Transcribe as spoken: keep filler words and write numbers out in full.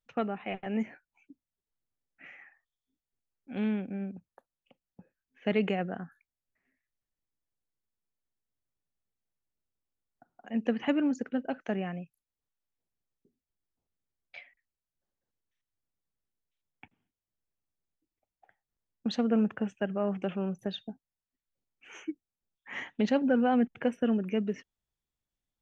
اتفضح يعني. امم فرجع بقى. انت بتحب الموتوسيكلات اكتر يعني؟ مش هفضل متكسر بقى وافضل في المستشفى. مش هفضل بقى متكسر ومتجبس